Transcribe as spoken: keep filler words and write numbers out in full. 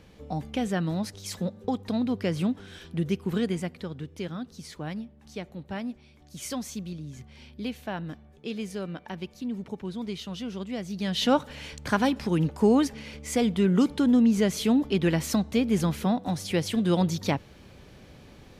en Casamance, qui seront autant d'occasions de découvrir des acteurs de terrain qui soignent, qui accompagnent, qui sensibilisent. Les femmes et les hommes avec qui nous vous proposons d'échanger aujourd'hui à Ziguinchor travaillent pour une cause, celle de l'autonomisation et de la santé des enfants en situation de handicap.